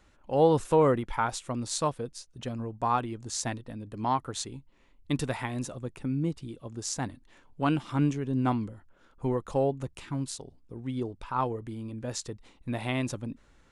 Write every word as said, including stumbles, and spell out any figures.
All authority passed from the Soviets, the general body of the Senate and the democracy, into the hands of a committee of the Senate, one hundred in number, who were called the Council, the real power being invested in the hands of an